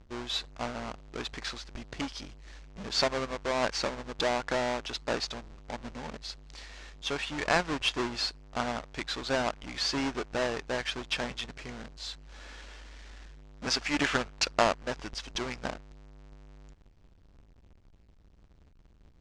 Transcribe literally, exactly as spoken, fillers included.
those, uh, those pixels to be peaky. You know, some of them are bright, some of them are darker, just based on, on the noise. So if you average these uh, pixels out, you see that they, they actually change in appearance. There's a few different uh, methods for doing that.